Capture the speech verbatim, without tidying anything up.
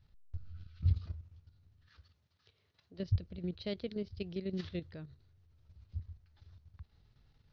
достопримечательности геленджика